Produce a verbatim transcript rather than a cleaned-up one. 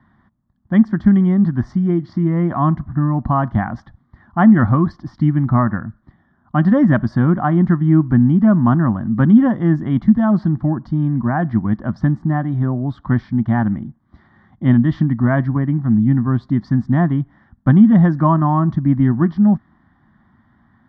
Thanks for tuning in to the C H C A Entrepreneurial Podcast. I'm your host, Stephen Carter. On today's episode, I interview Bonita Munnerlyn. Bonita is a two thousand fourteen graduate of Cincinnati Hills Christian Academy. In addition to graduating from the University of Cincinnati, Bonita has gone on to be the original